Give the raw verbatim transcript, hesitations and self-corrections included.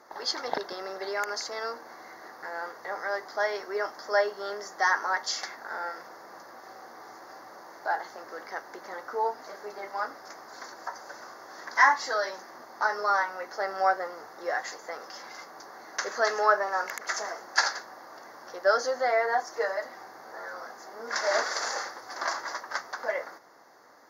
We should make a gaming video on this channel. Um, I don't really play, we don't play games that much, um, but I think it would be kind of cool if we did one. Actually, I'm lying, we play more than you actually think. We play more than I'm percent. Okay, those are there, that's good. Now let's move this, put it